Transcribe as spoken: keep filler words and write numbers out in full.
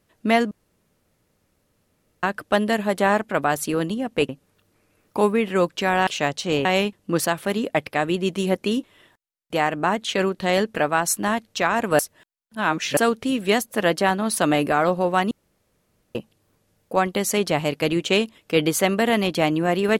Melbourne પંદર હજાર પ્રવાસીઓની અપેક્ષા. કોવિડ રોગચાળા છે મુસાફરી અટકાવી દીધી હતી. ત્યારબાદ શરૂ થયેલ પ્રવાસના ચાર વર્ષ સૌથી વ્યસ્ત રજાનો સમયગાળો હોવાની ક્વોન્ટસે જાહેર કર્યું છે કે ડિસેમ્બર અને જાન્યુઆરી વચ્ચે